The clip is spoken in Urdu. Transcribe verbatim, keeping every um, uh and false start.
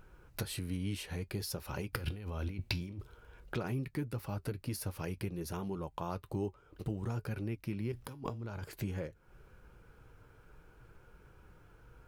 تشویش ہے کہ صفائی کرنے والی ٹیم کلائنٹ کے دفاتر کی صفائی کے نظام الاوقات کو پورا کرنے کے لیے کم عملہ رکھتی ہے۔